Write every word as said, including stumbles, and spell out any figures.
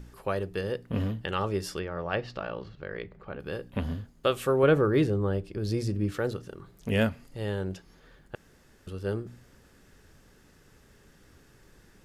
quite a bit, mm-hmm. and obviously our lifestyles vary quite a bit. Mm-hmm. But for whatever reason, like, it was easy to be friends with him. Yeah. And I was with him.